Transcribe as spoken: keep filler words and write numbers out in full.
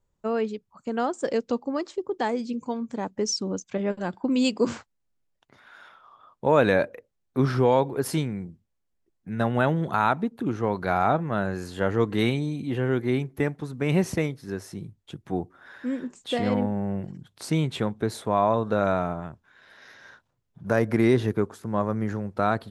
hoje, porque, nossa, eu tô com uma dificuldade de encontrar pessoas pra jogar comigo. Olha, eu jogo, assim, não é um hábito jogar, mas já joguei e já joguei em tempos bem recentes, assim. Tipo, Hum, sério. tinham, sim, tinha um pessoal da, da igreja que eu costumava me juntar,